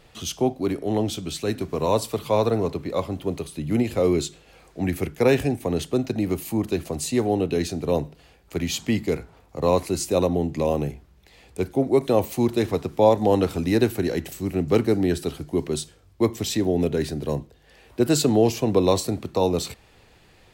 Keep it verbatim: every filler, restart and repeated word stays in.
Geskok oor die onlangse besluit op 'n raadsvergadering wat op die agt en twintigste Junie gehou is om die verkryging van 'n splinternuwe voertuig van sewehonderdduisend rand vir die speaker, raadslid Stella Mondlane. Dit kom ook na 'n voertuig wat 'n paar maande gelede vir die uitvoerende burgemeester gekoop is, ook vir sewehonderdduisend rand. Dit is 'n mors van belastingbetalers.